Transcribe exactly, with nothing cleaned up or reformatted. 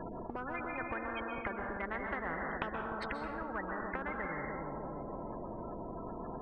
ಮಹಡಿಯ ಕೊನೆಯನ್ನು ತಲುಪಿದ ನಂತರ ಅವರು ಸ್ಟುಡಿಯೋವನ್ನು ತೊರೆದರು.